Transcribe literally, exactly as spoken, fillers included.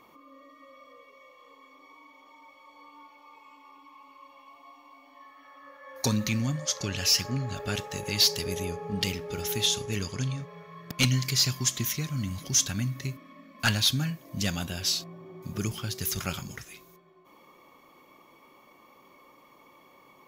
Continuamos con la segunda parte de este vídeo del proceso de Logroño, en el que se ajusticiaron injustamente a las mal llamadas brujas de Zorragamurde.